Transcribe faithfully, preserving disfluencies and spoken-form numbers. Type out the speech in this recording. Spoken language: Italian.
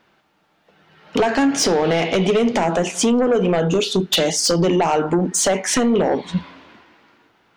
La canzone è diventata il singolo di maggior successo dell'album Sex and Love.